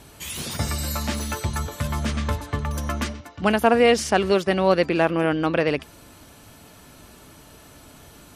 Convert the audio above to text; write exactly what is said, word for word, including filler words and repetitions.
Buenas tardes, saludos de nuevo de Pilar Nuero en nombre del equipo.